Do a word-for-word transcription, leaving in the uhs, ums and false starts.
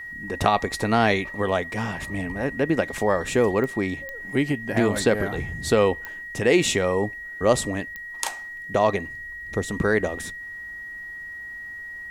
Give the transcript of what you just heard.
the topics tonight, we're like, gosh, man, that'd be like a four-hour show. What if we we could do them separately? Yeah. So today's show, Russ went dogging for some prairie dogs.